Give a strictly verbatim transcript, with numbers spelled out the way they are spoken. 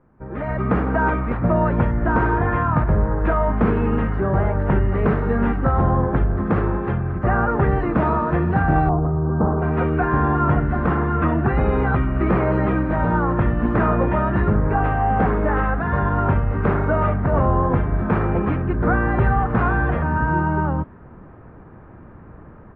Let me stop before you start out. Don't need your explanations, no. 'Cause I don't really wanna know about the way I'm feeling now. 'Cause you're the one who got time out. So go, and you can cry your heart out.